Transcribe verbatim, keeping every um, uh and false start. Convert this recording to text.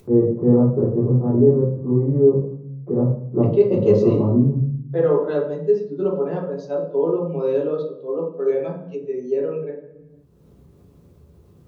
eh, que la expresión rosaría es fluido, que la, la, es que, es que sí, pero realmente si tú te lo pones a pensar, todos los modelos o todos los problemas que te dieron